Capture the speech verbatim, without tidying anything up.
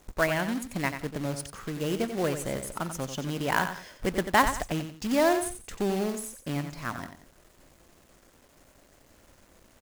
Brands connect with the most creative voices on social media with the best ideas, tools, and talent.